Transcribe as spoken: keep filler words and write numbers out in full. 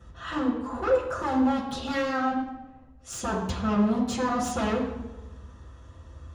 How quickly they can, said Tommy to himself.